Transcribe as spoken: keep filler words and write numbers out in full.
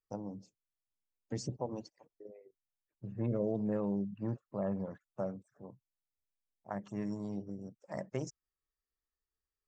exatamente. Principalmente porque virou o meu guilty pleasure, sabe? Tipo, aquele. É bem.